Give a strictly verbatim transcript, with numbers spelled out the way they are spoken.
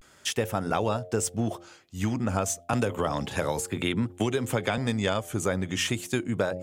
Stefan Lauer, das Buch Judenhass Underground herausgegeben, wurde im vergangenen Jahr für seine Geschichte über